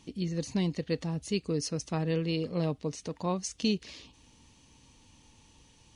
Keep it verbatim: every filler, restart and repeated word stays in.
izvrsnoj interpretaciji koju su ostvarili Leopold Stokowski